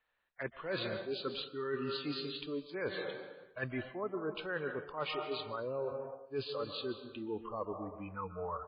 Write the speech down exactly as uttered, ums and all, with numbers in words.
At present, this obscurity ceases to exist, and before the return of the Pasha Ismail, this uncertainty will probably be no more.